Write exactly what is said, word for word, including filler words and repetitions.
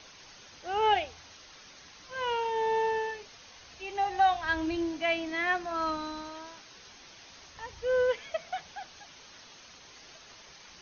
Uy! Uy! Kinulong ang minggay na mo. Agoy!